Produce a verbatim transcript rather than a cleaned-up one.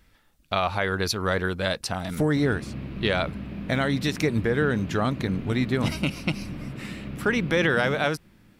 uh, hired as a writer that time. Four years. Yeah. And are you just getting bitter and drunk, and what are you doing? Pretty bitter. I, I was